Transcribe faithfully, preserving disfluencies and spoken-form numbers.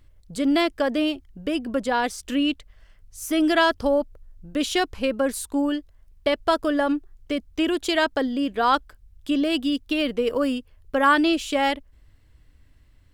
जि'न्नै कदें बिग बजार street, Singarathope, bishop Haber school, Teppakulam ते तिरुचिरापल्ली राक किले गी घेरदे होई पराने शैह्‌र